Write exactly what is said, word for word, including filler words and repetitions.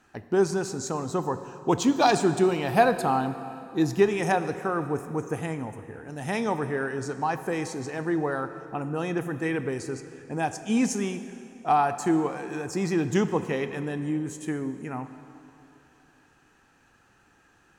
like business and so on and so forth. What you guys are doing ahead of time is getting ahead of the curve with, with the hangover here. And the hangover here is that my face is everywhere on a million different databases, and that's easy uh, to uh, that's easy to duplicate and then use to, you know,